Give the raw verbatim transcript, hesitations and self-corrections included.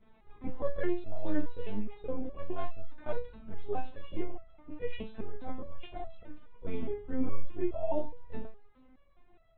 Incorporate smaller incisions so when less is cut, there's less to heal, and patients can recover much faster. We remove, we ball, and